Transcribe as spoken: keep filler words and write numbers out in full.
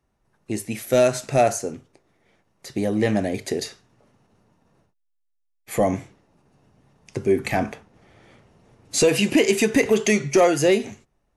is the first person to be eliminated from the boot camp. So if you pick, if your pick was Duke Josie,